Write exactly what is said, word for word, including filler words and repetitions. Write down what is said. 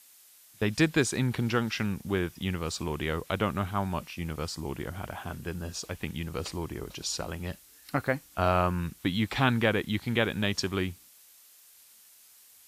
They did this in conjunction with Universal Audio. I don't know how much Universal Audio had a hand in this. I think Universal Audio are just selling it. Okay. Um, but you can get it. You can get it natively.